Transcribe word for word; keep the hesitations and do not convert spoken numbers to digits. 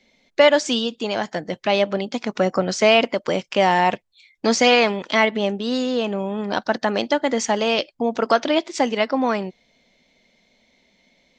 Pero sí, tiene bastantes playas bonitas que puedes conocer, te puedes quedar, no sé, en Airbnb, en un apartamento que te sale, como por cuatro días te saldría como en